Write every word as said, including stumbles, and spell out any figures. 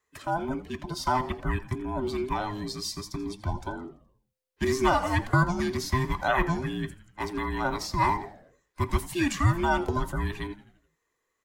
It's wrong when people decide to break the norms and values the system is built on. It is not hyperbole to say that I believe, as Mariana said, that the future of non-proliferation